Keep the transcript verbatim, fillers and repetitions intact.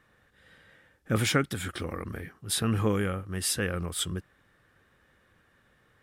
Jag försökte förklara mig och sen hör jag mig säga något som ett